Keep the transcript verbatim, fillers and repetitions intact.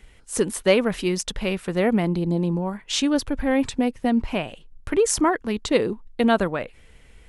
Since they refused to pay for their mending anymore, she was preparing to make them pay, pretty smartly too, in other ways.